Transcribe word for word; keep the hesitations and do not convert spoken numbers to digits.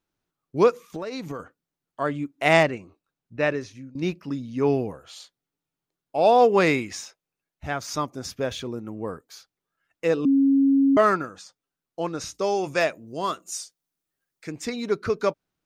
What flavor are you adding that is uniquely yours? Always have something special in the works. At least burners on the stove at once. Continue to cook up